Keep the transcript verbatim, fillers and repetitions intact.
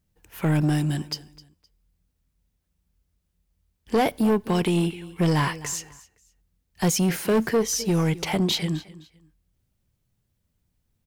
for a moment. Let your body relax as you focus your attention